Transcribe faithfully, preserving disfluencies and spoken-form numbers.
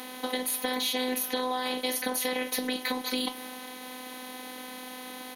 of instantiations, the line is considered to be complete.